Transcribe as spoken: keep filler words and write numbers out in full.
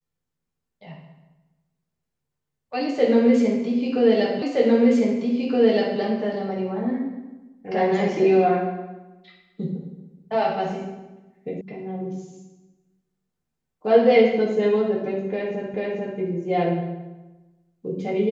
Ya. ¿Cuál es el nombre científico de la, ¿cuál es el nombre científico de la planta de la marihuana? Cannabis Cannabis. sativa. Estaba fácil. Es cannabis. ¿Cuál de estos cebos de pesca es, artificial? Cucharilla